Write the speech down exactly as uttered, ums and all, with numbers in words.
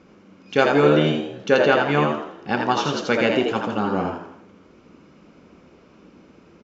Ravioli, Jajangmyeon, and Mushroom Spaghetti Carbonara.